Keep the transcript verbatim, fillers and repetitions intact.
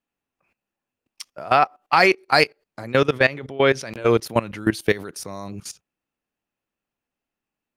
Uh, I I I know the Venga Boys. I know it's one of Drew's favorite songs.